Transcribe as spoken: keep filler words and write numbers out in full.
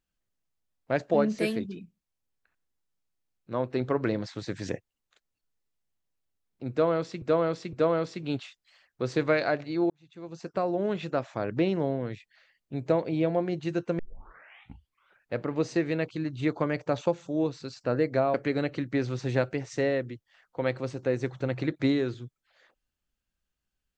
Mas pode ser feito. Entendi. Não tem problema se você fizer. Então é o, se- então é o, se- então é o seguinte, você vai ali, o objetivo é você estar longe da falha, bem longe. Então, e é uma medida também, é para você ver naquele dia como é que tá a sua força, se tá legal. Pegando aquele peso, você já percebe como é que você tá executando aquele peso.